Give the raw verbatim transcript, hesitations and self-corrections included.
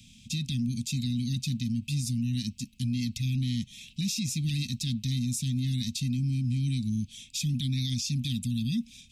ကျေးတံမှုအခြေခံလိုအပ်ချက်တွေမပြည့်စုံတဲ့အနေအထားနဲ့လက်ရှိစီးပွားရေးအကျပ်တဲရင်ဆိုင်နေရတဲ့အခြေအနေမျိုးတွေကိုရှောင်းတန်တွေကရှင်းပြသွားတာပါ